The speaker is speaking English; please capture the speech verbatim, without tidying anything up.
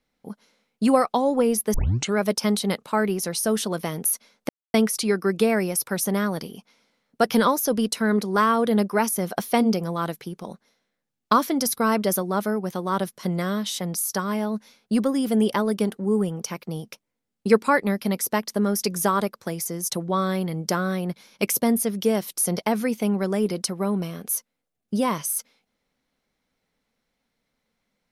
You are always the center of attention at parties or social events, thanks to your gregarious personality, but can also be termed loud and aggressive, offending a lot of people. Often described as a lover with a lot of panache and style, you believe in the elegant wooing technique. Your partner can expect the most exotic places to wine and dine, expensive gifts, and everything related to romance. Yes,